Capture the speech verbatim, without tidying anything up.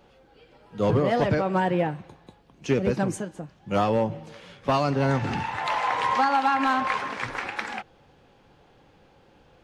Dobro. Prelepa Marija. Čije pesma? Ritam srca. Bravo. Hvala, Andrijana. Hvala vama.